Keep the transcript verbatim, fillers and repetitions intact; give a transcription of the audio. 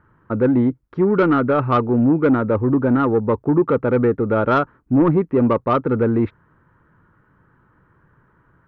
ಅದಲ್ಲಿ ಕಿವುಡನಾದ ಹಾಗೂ ಮೂಗನಾದ ಹುಡುಗನ ಒಬ್ಬ ಕುಡುಕ ತರಬೇತುದಾರ ಮೋಹಿತ್ ಎಂಬ ಪಾತ್ರದಲ್ಲಿ